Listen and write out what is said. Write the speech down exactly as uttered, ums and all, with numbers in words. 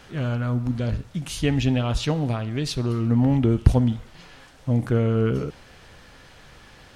euh, là, au bout de la xème génération, on va arriver sur le, le monde promis. Donc, euh,